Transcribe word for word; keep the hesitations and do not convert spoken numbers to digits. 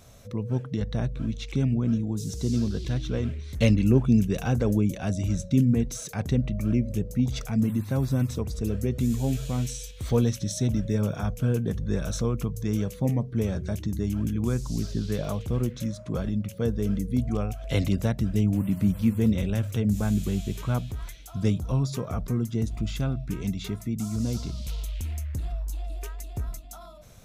provoked the attack, which came when he was standing on the touchline and looking the other way as his teammates attempted to leave the pitch amid thousands of celebrating home fans. Forest said they were appalled at the assault of their former player, that they will work with the authorities to identify the individual and that they would be given a lifetime ban by the club. They also apologized to Sharpe and Sheffield United.